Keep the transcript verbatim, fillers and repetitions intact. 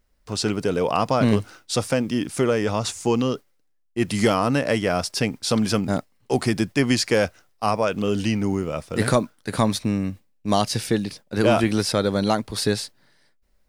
på selve det at lave arbejdet, mm. så fandt I, føler I, at I har også fundet et hjørne af jeres ting, som ligesom, ja. okay, det er det, vi skal arbejde med lige nu i hvert fald. Det kom, det kom sådan meget tilfældigt, og det ja. udviklede sig, og det var en lang proces.